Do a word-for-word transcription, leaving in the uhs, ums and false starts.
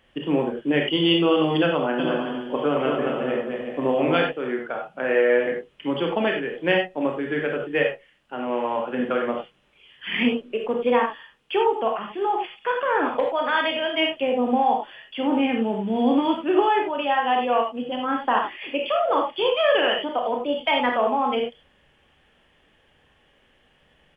いつもですね、近隣のあの皆様にお世話になっているので、この恩返しというか、えー、気持ちを込めてですね、お祭りという形で、あのー、始めております。はい、こちら、今日と明日のふつかかん行われるんですけれども、去年もものすごい盛り上がりを見せました。で、今日のスケジュール、ちょっと追っていきたいなと思うんです。